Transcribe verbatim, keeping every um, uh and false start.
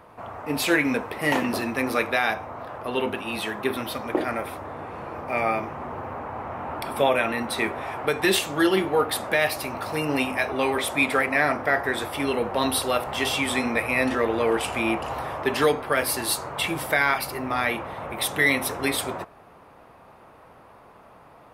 inserting the pins and things like that a little bit easier. It gives them something to kind of um, fall down into. But this really works best and cleanly at lower speeds right now. In fact, there's a few little bumps left just using the hand drill to lower speed. The drill press is too fast in my experience, at least with the